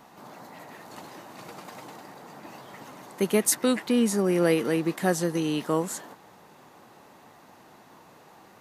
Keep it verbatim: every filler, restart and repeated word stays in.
They get spooked easily lately because of the eagles.